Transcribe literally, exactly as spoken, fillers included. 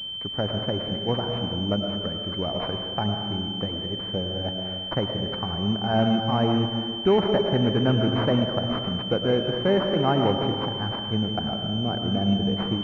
to presentation. It was actually the lunch break as well, so thank you, David, for uh, taking the time. Um, I doorstepped him with a number of the same questions, but the, the first thing I wanted to ask him about, and you might remember this, he